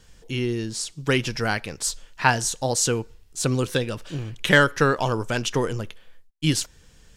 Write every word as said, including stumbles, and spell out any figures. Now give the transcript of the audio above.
is Rage of Dragons. Has also similar thing of mm. character on a revenge story, and like he's